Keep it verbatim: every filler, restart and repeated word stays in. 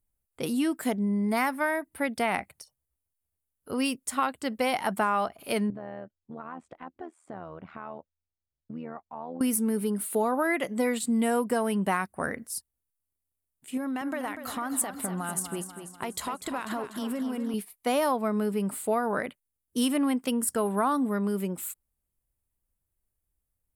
that you could never predict. We talked a bit about in the last episode how we are always moving forward. There's no going backwards. If you remember, remember that, that concept, concept from last week, week I talked I about how about even when we fail, we're moving forward. Even when things go wrong, we're moving forward.